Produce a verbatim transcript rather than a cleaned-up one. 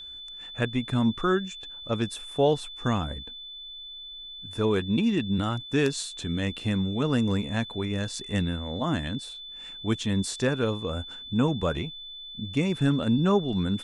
had become purged of its false pride, though it needed not this to make him willingly acquiesce in an alliance, which instead of a nobody, gave him a nobleman